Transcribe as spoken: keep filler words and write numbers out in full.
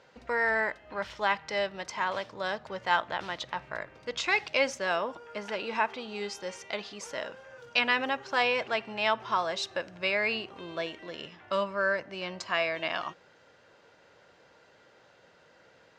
super reflective metallic look without that much effort. The trick is though, is that you have to use this adhesive. And I'm gonna apply it like nail polish, but very lightly over the entire nail.